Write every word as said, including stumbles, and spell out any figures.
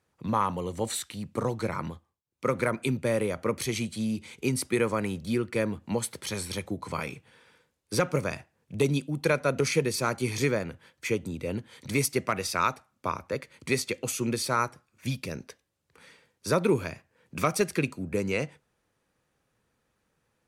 Mám lvovský program. Program Impéria pro přežití, inspirovaný dílkem Most přes řeku Kwai. Za prvé, denní útrata do šedesáti hřiven, všední den, dvě stě padesát, pátek, dvě stě osmdesát, víkend. Za druhé, dvacet kliků denně,